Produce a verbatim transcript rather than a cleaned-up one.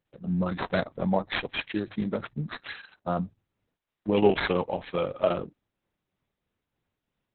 the most out of their Microsoft security investments. Um, we'll also offer uh,